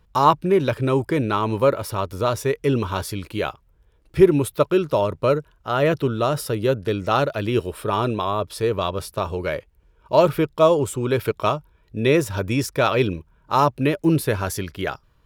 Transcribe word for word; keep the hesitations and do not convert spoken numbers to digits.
آپ نے لکھنؤ کے نامور اساتذہ سے علم حاصل کیا، پھر مستقل طور پر آیت اللہ سید دلدار علی غفران مآب سے وابستہ ہو گئے اور فقہ و اصول فقہ نیز حدیث کا علم آپ نے ان سے حاصل کیا۔